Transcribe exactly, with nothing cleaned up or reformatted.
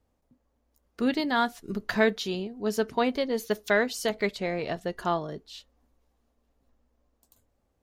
Buddinath Mukherjee was appointed as the first secretary of the college.